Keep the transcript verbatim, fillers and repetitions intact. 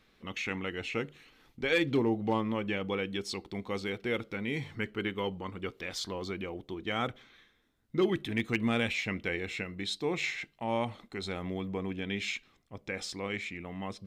semlegesek. De egy dologban nagyjából egyet szoktunk azért érteni, mégpedig abban, hogy a Tesla az egy autógyár, de úgy tűnik, hogy már ez sem teljesen biztos. A közelmúltban ugyanis a Tesla és Elon Musk